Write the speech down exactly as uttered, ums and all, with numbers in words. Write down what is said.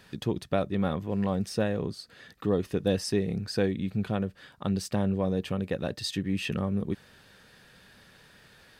It talked about the amount of online sales growth that they're seeing, so you can kind of understand why they're trying to get that distribution arm that we